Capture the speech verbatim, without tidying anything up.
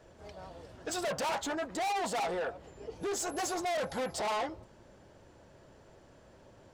This is a doctrine of devils out here. This, this is not a good time.